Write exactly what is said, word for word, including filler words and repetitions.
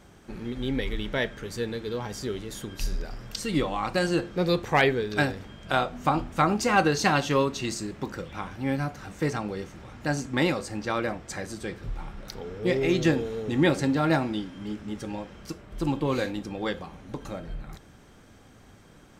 你你每个礼拜 present 那个都还是有一些数字啊，是有啊，但是那都是 private 对不对？呃，房房价的下修其实不可怕，因为它非常微幅啊，但是没有成交量才是最可怕的。哦、因为 agent 你没有成交量，你你你怎么这这么多人你怎么喂饱？不可能啊！